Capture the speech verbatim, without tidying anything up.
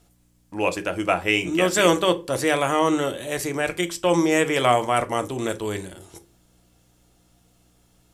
luo sitä hyvää henkeä. No se on totta. Siellähän on esimerkiksi Tommi Evila on varmaan tunnetuin